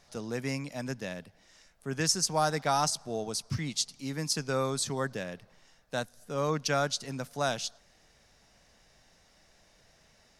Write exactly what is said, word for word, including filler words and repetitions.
the living and the dead. For this is why the gospel was preached even to those who are dead, that though judged in the flesh,